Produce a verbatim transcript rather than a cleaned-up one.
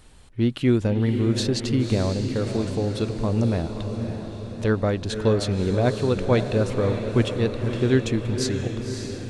Rikyū then removes his tea gown and carefully folds it upon the mat, thereby disclosing the immaculate white death robe which it had hitherto concealed.